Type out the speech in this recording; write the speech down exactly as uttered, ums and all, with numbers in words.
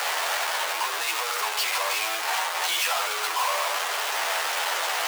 Good neighbors don't keep talking each other too hard.